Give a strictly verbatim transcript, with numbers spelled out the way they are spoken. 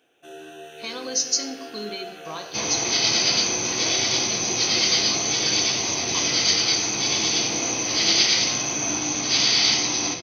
Panelists included broadcaster